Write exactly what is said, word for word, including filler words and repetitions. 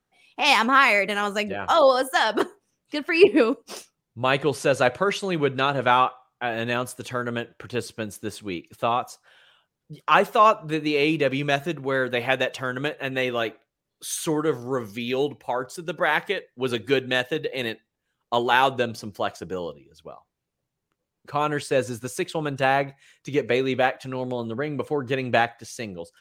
hey, I'm hired. And I was like, yeah. oh, what's up? Good for you. Michael says, I personally would not have out announced the tournament participants this week. Thoughts? I thought that the A E W method where they had that tournament and they like sort of revealed parts of the bracket was a good method, and it allowed them some flexibility as well. Connor says, is the six-woman tag to get Bayley back to normal in the ring before getting back to singles?